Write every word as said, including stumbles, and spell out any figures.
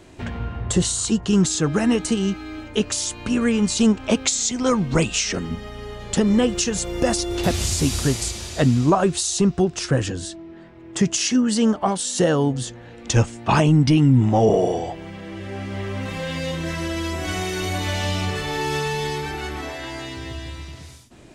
to seeking serenity, experiencing exhilaration, to nature's best-kept secrets and life's simple treasures, to choosing ourselves, to finding more.